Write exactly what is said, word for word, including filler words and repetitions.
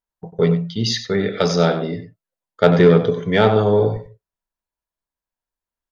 понтійської Азалії, кадила духмяного